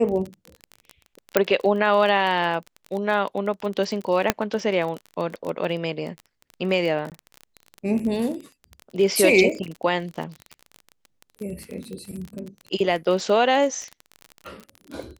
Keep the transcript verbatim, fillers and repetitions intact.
Porque una hora, una uno punto cinco horas, ¿cuánto sería? Un, hor, hor, hora y media. Y media, ¿va? Uh-huh. dieciocho cincuenta. Sí. dieciocho cincuenta. Y las dos horas,